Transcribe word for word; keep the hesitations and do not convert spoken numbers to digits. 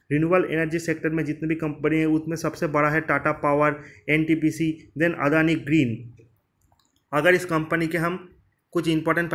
Renewable energy sector में जितने भी कंपनी है उसमें सबसे बड़ा है Tata power, NTPC, then Adani green. अगर इस कंपनी के हम कुछ इंपॉर्टेंट